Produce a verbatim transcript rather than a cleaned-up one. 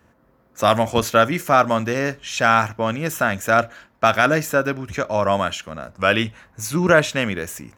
سروان خسروی فرمانده شهربانی سنگسر بغلش زده بود که آرامش کند، ولی زورش نمی رسید.